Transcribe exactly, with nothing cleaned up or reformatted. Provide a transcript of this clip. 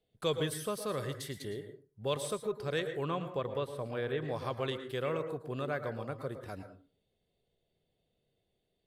ଏକ ବିଶ୍ୱାସ ରହିଛି ଯେ ବର୍ଷକୁ ଥରେ ଓଣମ୍ ପର୍ବ ସମୟରେ ମହାବଳୀ କେରଳକୁ ପୁନରାଗମନ କରିଥାନ୍ତି।